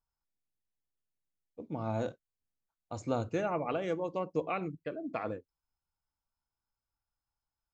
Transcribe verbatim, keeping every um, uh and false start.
ما اصل هتلعب عليا بقى وتقعد توقعني في الكلام، تعالى.